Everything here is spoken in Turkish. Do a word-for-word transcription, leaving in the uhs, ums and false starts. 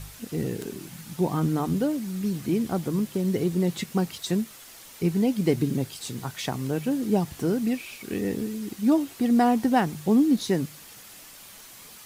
Eee, bu anlamda bildiğin adamın kendi evine çıkmak için, evine gidebilmek için akşamları yaptığı bir eee, yol, bir merdiven. Onun için